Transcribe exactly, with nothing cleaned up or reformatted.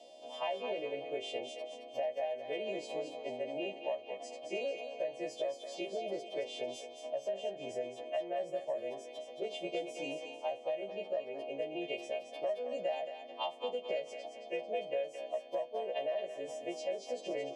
Highway equations that are very useful in the NEET context. They consist of statement-based questions, assertion reasons, and match the followings, which we can see are currently coming in the NEET exam. Not only that, after the test, Prepmed does a proper analysis which helps the student